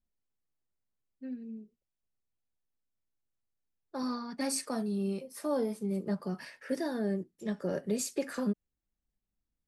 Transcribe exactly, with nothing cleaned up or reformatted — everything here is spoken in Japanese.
うんうん。ああ、確かに、そうですね。なんか、普段、なんか、レシピ考